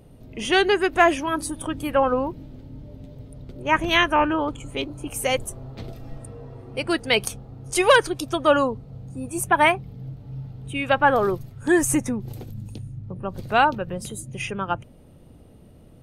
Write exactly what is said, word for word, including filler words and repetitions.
Je ne veux pas joindre ce truc qui est dans l'eau. Il n'y a rien dans l'eau, tu fais une fixette. Écoute mec, si tu vois un truc qui tombe dans l'eau, qui disparaît, tu vas pas dans l'eau. C'est tout. Donc là on peut pas, bah bien sûr c'était chemin rapide.